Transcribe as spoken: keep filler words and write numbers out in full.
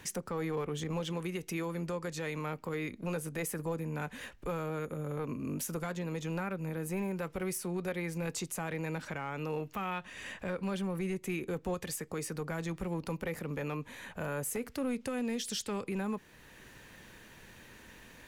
isto kao i oružje. Možemo vidjeti i u ovim događajima koji unazad deset godina uh, uh, se događaju na međunarodnoj razini, da prvi su udari, znači carine na hranu, pa uh, možemo vidjeti potrese koji se događaju upravo u tom prehrambenom uh, sektoru i to je nešto što i nama